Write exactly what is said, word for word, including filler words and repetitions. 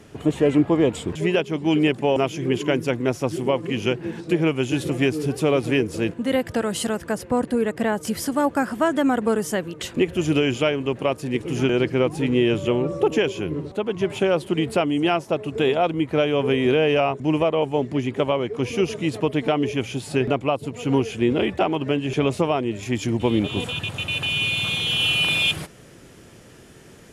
na świeżym powietrzu. Widać ogólnie po naszych mieszkańcach miasta Suwałki, że tych rowerzystów jest coraz więcej. Dyrektor Ośrodka Sportu i Rekreacji w Suwałkach Waldemar Borysewicz. Niektórzy dojeżdżają do pracy, niektórzy rekreacyjnie jeżdżą. To cieszy. To będzie przejazd ulicami miasta, tutaj Armii Krajowej, Reja, Bulwarową, później kawałek Kościuszki. Spotykamy się wszyscy na placu Przymuszli. No i tam odbędzie się losowanie dzisiejszych upominków.